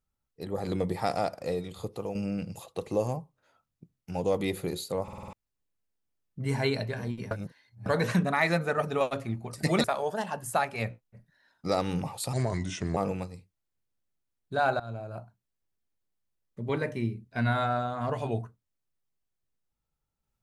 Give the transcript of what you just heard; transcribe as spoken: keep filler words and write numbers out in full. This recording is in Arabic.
الواحد لما بيحقق الخطة اللي هو مخطط لها، الموضوع بيفرق الصراحة. دي حقيقه، دي حقيقه. الراجل ده انا عايز انزل اروح دلوقتي الكوره. طب بقول لك، هو فاتح لحد الساعه كام؟ لا ما صح، ما عنديش المعلومة دي. لا لا لا لا. طب بقول لك ايه، انا هروح بكره.